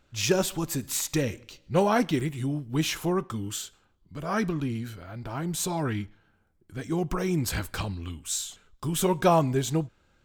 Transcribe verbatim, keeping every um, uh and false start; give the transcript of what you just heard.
just what's at stake. No, I get it, you wish for a goose, but I believe, and I'm sorry, that your brains have come loose. Goose or gun, there's no...